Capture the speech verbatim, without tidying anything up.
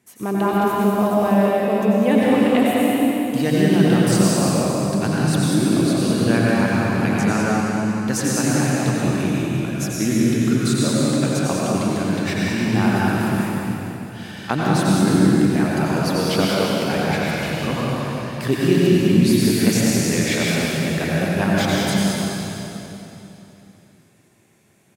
Man darf das dann auch mal konsumieren und essen. Janina Dampfsauer und Annas Mühl aus Nürnberg haben eingesagen, dass sie beide ein Doppelleben als bildende Künstler und als autodidaktische Kulinarier führen. Annas Mühl, gelernter Hauswirtschaft und leidenschaftlicher Koch, kreiert die Menüs für Festgesellschaften in der Galerie Bernstein.